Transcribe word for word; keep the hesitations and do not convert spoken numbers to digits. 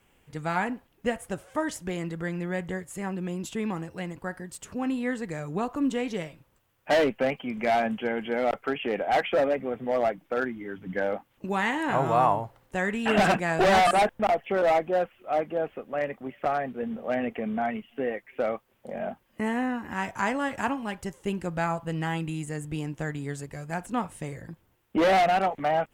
Divide? That's the first band to bring the Red Dirt sound to mainstream on Atlantic Records twenty years ago. Welcome, J J. Hey, thank you, Guy and JoJo. I appreciate it. Actually, I think it was more like thirty years ago. Wow. Oh, wow. thirty years ago. Well, that's... that's not true. I guess I guess Atlantic, we signed in Atlantic in ninety-six, so, yeah. Yeah, I, I like. I don't like to think about the nineties as being thirty years ago. That's not fair. Yeah, and I don't math